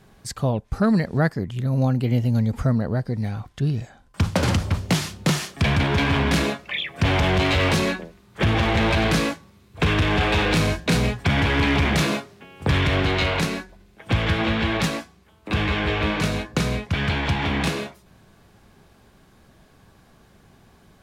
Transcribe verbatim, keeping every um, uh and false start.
It's called Permanent Record. You don't want to get anything on your permanent record now, do you?